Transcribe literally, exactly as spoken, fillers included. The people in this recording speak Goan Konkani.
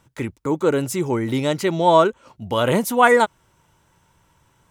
क्रिप्टोकरन्सी होल्डिंगांचें मोल बरेंच वाडलां.